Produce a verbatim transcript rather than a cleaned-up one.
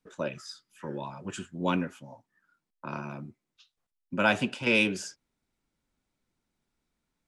place for a while, which was wonderful. Um, but I think caves